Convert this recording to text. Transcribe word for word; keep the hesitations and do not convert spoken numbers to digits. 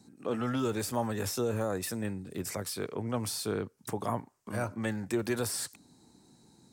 og nu lyder det som om, at jeg sidder her i sådan en, et slags ungdomsprogram, ja. Men det er jo det, der